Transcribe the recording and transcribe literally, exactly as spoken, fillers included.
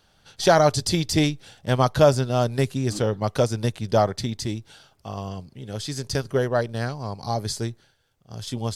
Shout out to T T and my cousin uh, Nikki. It's her, my cousin Nikki's daughter, T T. Um, you know, she's in tenth grade right now. Um, obviously, uh, she wants